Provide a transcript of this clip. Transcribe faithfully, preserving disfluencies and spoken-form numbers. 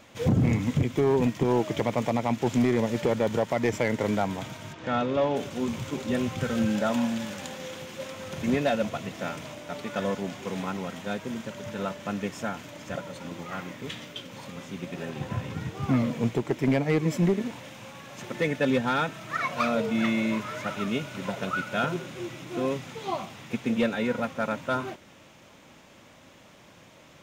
Hmm, itu untuk Kecamatan Tanah Kampung sendiri, Mas, itu ada berapa desa yang terendam, Mas? Kalau untuk yang terendam ini tidak ada empat desa, tapi kalau perumahan warga itu mencakup delapan desa secara keseluruhan itu masih digenangi air. Hmm, untuk ketinggian airnya sendiri, seperti yang kita lihat uh, di saat ini di belakang kita itu ketinggian air rata-rata